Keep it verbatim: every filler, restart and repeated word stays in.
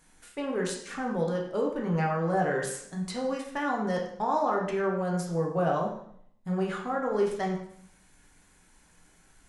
Fingers trembled at opening our letters until we found that all our dear ones were well, and we heartily thanked